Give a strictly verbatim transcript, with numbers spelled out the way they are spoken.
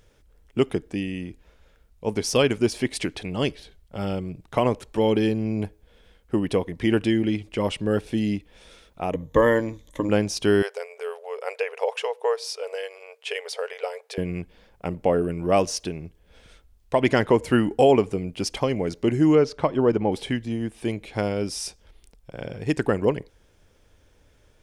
Look at the other side of this fixture tonight. Um, Connacht brought in, who are we talking? Peter Dooley, Josh Murphy, Adam Byrne from Leinster, then there was, and David Hawkshaw, of course, and then Seamus Hurley-Langton and Byron Ralston. Probably can't go through all of them just time-wise, but who has caught your eye the most? Who do you think has uh, hit the ground running?